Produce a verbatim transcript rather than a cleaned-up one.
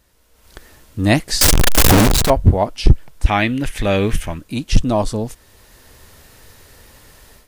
Next, on the stopwatch, time the flow from each nozzle